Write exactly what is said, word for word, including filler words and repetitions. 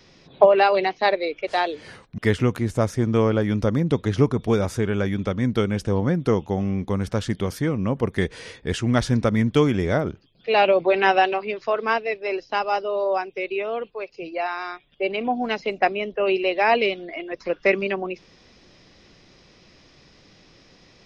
Hola, buenas tardes, ¿qué tal? ¿Qué es lo que está haciendo el ayuntamiento? ¿Qué es lo que puede hacer el ayuntamiento en este momento con, con esta situación, ¿no? Porque es un asentamiento ilegal. Claro, pues nada, nos informa desde el sábado anterior pues que ya tenemos un asentamiento ilegal en, en nuestro término municipal.